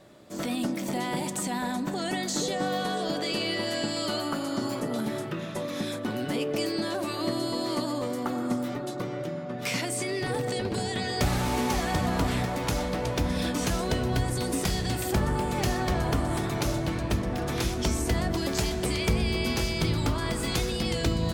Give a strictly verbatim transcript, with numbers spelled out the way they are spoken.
Think that time wouldn't show that you were making the rules, 'cause you're nothing but a liar, throwing words onto the fire. You said what you did, it wasn't you.